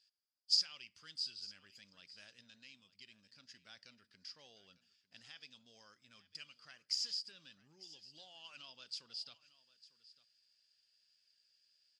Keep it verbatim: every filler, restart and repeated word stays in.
Saudi princes and everything like that in the name of getting the country back under control and, and having a more, you know, democratic system and rule of law and all that sort of stuff.